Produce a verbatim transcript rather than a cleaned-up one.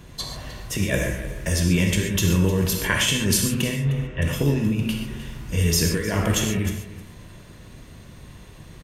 together as we enter into the Lord's Passion this weekend and Holy Week. It is a great opportunity